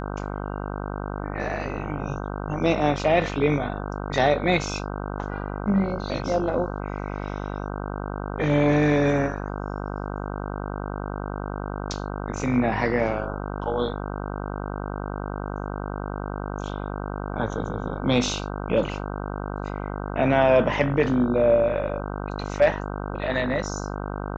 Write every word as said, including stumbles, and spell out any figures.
آه، ما- مش عارف ليه، ما مش عارف. ماشي. ماشي ماشي. يلا قول. آه، عايزين حاجة قوية. ماشي يلا. أنا بحب ال- التفاح والأناناس